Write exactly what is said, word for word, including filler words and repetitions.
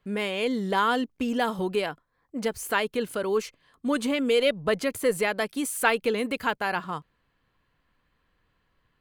میں لال پیلا ہو گیا جب سائیکل فروش مجھے میرے بجٹ سے زیادہ کی سائیکلیں دکھاتا رہا۔